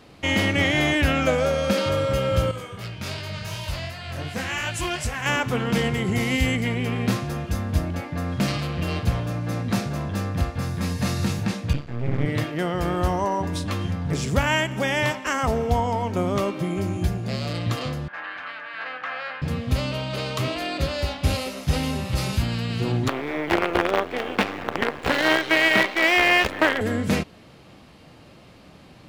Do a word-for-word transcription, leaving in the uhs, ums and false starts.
In love, that's what's happening here. In your arms is right where I wanna be. The way you're looking, you're perfect, it's perfect.